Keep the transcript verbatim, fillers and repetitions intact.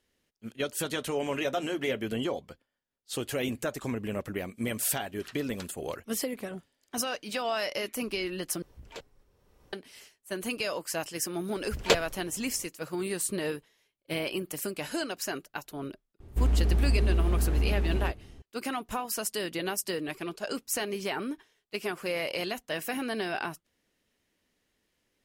Jag, för att jag tror om hon redan nu blir erbjuden jobb så tror jag inte att det kommer att bli några problem med en färdig utbildning om två år. Vad säger du, Karo? Alltså jag eh, tänker lite som... Sen tänker jag också att liksom, om hon upplever att hennes livssituation just nu eh, inte funkar hundra procent, att hon fortsätter plugga nu när hon också blivit erbjuden där. Då kan hon pausa studierna, studierna kan hon ta upp sen igen. Det kanske är lättare för henne nu att